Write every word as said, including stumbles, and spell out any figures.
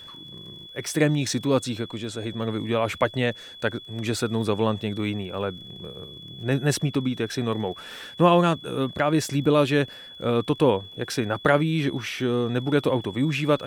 extrémních situacích, jakože se hejtmanovi udělá špatně, tak může sednout za volant někdo jiný, ale ne, nesmí to být jaksi normou. No a ona právě slíbila, že toto jaksi napraví, že už nebude to auto využívat